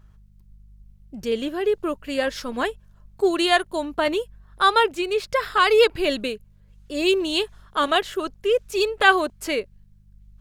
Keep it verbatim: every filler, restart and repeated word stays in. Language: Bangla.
ডেলিভারি প্রক্রিয়ার সময় ক্যুরিয়র কোম্পানি আমার জিনিসটা হারিয়ে ফেলবে এই নিয়ে আমার সত্যিই চিন্তা হচ্ছে।